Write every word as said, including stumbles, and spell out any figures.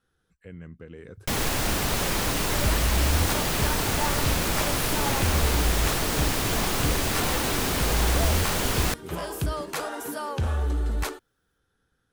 ennen peliä.